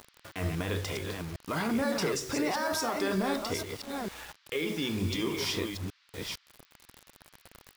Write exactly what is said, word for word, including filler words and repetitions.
and meditate. Learn how to meditate. There's plenty of apps out there to meditate. Anything you can do, shit.